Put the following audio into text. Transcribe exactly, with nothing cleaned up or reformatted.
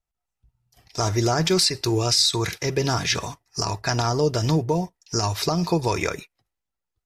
La vilaĝo situas sur ebenaĵo, laŭ kanalo Danubo, laŭ flankovojoj.